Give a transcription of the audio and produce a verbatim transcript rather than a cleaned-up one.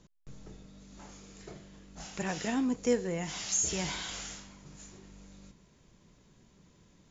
программы тв все